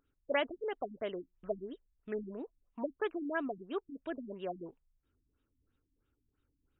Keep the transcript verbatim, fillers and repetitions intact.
ప్రధాన పంటలు వరి, మినుము, మొక్కజొన్న మరియు పప్పుధాన్యాలు.